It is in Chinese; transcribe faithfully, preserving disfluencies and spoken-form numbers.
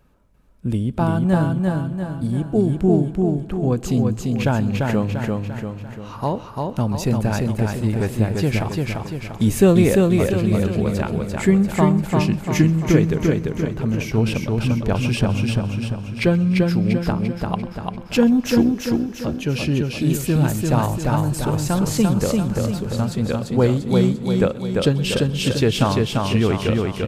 黎巴嫩一步步拖进战争。好，那我们现在一个字一个字来介绍。以色列是一个国家，军方就是军队的队，他们说什么？他们表示什么？真主党，真主就是伊斯兰教他们所相信的、所相信的唯一的真神，世界上只有一个。